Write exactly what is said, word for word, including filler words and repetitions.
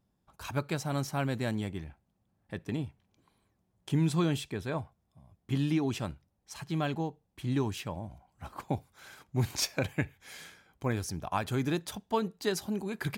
가볍게 사는 삶에 대한 이야기를 했더니 김소연 씨께서요. 빌리 오션, 사지 말고 빌려오셔 라고 문자를 보내셨습니다. 아, 저희들의 첫 번째 선곡에 그렇게